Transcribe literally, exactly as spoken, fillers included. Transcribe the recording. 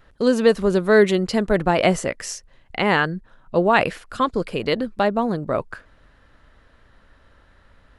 Elizabeth was a virgin tempered by Essex, Anne, a wife complicated by Bolingbroke.